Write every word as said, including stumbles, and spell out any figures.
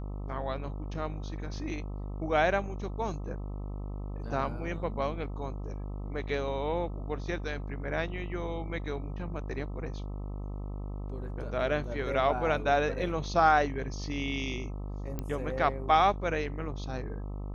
agua no escuchaba música así. Jugaba era mucho Counter. Estaba ah. muy empapado en el Counter. Me quedó, por cierto, en el primer año yo me quedó muchas materias por eso. Por yo estaba era enfiebrado por andar en los cyber, sí. Yo me escapaba para irme a los cyber.